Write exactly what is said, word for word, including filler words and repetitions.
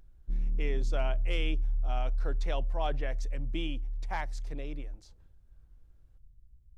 is uh, A, uh, curtail projects, and B, tax Canadians.